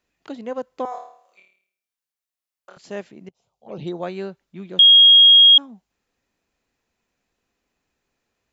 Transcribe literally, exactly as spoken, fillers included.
because you never talk yourself in all haywire you yourself now.